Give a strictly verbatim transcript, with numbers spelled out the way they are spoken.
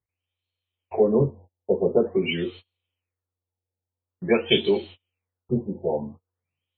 Chronos, contre quatre yeux. Verseto, cruciforme.